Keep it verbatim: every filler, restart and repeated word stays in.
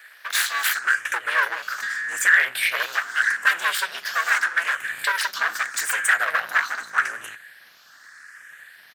吃什么都没有问题，一家人全养，关键是一颗痘都没有，这是头粉直接加到融化后的黄油里。